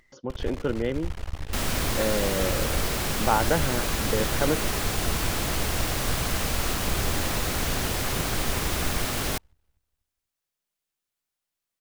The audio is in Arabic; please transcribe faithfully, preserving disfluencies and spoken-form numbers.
ماتش انتر ميامي آه بعدها بخمس